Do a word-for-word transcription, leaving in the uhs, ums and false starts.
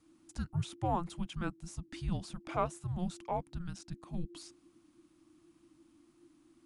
instant response which met this appeal surpassed the most optimistic hopes.